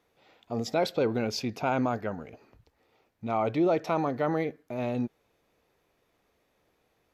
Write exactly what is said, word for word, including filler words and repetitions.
On this next play, we're going to see Ty Montgomery. Now, I do like Ty Montgomery, and